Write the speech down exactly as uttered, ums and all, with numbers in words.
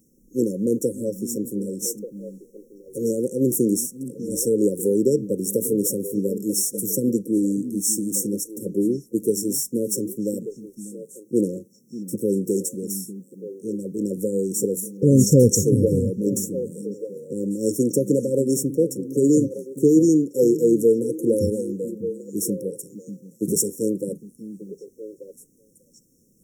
you know, mental health is something that is, I mean, I don't think it's necessarily avoided, but it's definitely something that is, to some degree, is seen as taboo, because it's not something that, you know, people engage with in a, in a very sort of structured way or mainstream. Um, I think talking about it is important. Creating, creating a, a vernacular around it is important, because I think that